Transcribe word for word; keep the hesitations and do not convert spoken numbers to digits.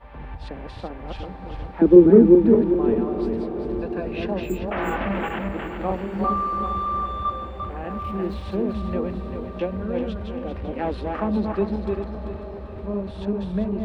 have arranged in my eyes that I shall become one, and he is so new and generous that he has promised this for so many